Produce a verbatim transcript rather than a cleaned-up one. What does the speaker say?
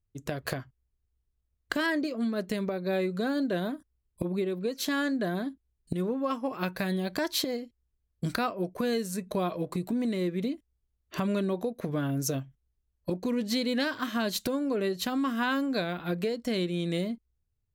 itaka. Kandi omu matemba ga Uganda obwire bw'ekyanda nibubaho akanya kakye nka okwezi kwa okwikumi n'ebiri hamwe n'okw'okubanza. Okurugirira aha kitongole ky'amahanga ageteeriine